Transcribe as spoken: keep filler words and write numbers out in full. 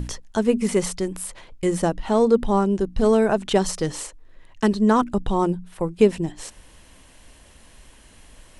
of existence is upheld upon the pillar of justice, and not upon forgiveness.